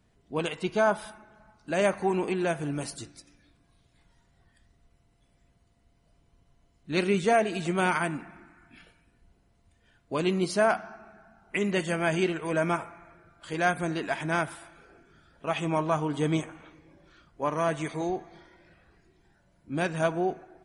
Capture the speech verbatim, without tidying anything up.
والاعتكاف لا يكون إلا في المسجد. للرجال إجماعا وللنساء عند جماهير العلماء خلافا للأحناف رحم الله الجميع، والراجح مذهب